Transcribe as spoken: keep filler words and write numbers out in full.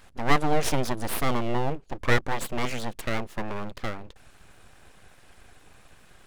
The revolutions of the sun and moon, the properest measures of time for mankind.